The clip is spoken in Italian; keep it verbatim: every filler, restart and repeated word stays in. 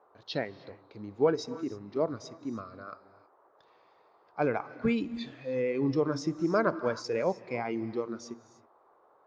per cento che mi vuole sentire un giorno a settimana. Allora, qui eh, un giorno a settimana può essere o che hai un giorno a settimana